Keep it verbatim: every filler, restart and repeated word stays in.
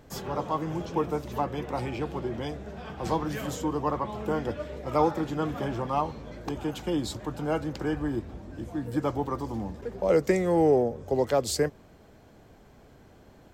Guarapava é muito importante, que vai bem para a região poder bem. As obras de infraestrutura agora para Pitanga, vai dar outra dinâmica regional. E que a gente quer isso, oportunidade de emprego e, e vida boa para todo mundo. Olha, eu tenho colocado sempre